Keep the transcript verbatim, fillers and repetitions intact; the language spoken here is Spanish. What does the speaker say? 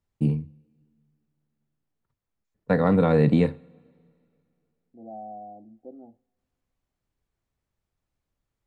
Y está acabando la batería. de la linterna.